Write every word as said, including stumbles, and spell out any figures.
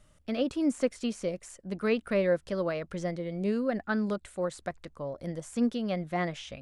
In eighteen sixty-six, the Great Crater of Kilauea presented a new and unlooked-for spectacle in the sinking and vanishing